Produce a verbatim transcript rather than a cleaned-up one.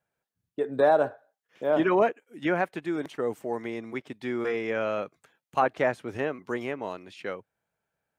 getting data. Yeah. You know what? You have to do intro for me, and we could do a uh, podcast with him. Bring him on the show.